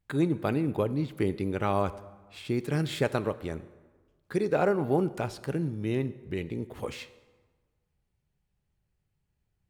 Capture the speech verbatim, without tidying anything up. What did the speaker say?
کٕنۍ پنٕنۍ گۄڈنچ پینٹنگ راتھ شیٚیہ تٕرہَن شیتن رۄپین خریدارن ووٚن تس کٔرٕن میٲنۍ پینٹنگ خۄش